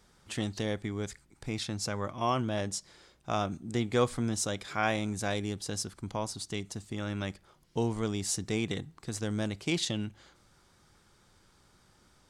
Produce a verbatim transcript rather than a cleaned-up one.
nutrient therapy with patients that were on meds, um, they'd go from this like high anxiety, obsessive compulsive state to feeling like overly sedated because their medication